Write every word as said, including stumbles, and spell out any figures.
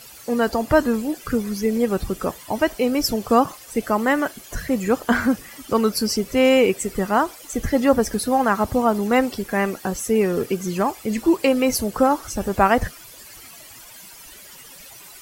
on n'attend pas de vous que vous aimiez votre corps. En fait, aimer son corps, c'est quand même très dur dans notre société, et cetera. C'est très dur parce que souvent on a un rapport à nous-mêmes qui est quand même assez euh, exigeant. Et du coup, aimer son corps, ça peut paraître